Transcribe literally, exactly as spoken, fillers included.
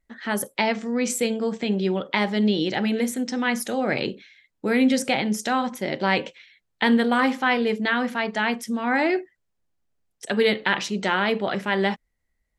has every single thing you will ever need. I mean, listen to my story. We're only just getting started. Like, and the life I live now, if I died tomorrow, we didn't actually die, but if I left